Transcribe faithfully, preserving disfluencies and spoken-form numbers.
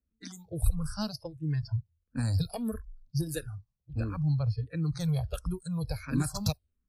اللي من خارج تنظيماتهم. أيه. الامر زلزلهم تعبهم برشا لانهم كانوا يعتقدوا انه تحالفهم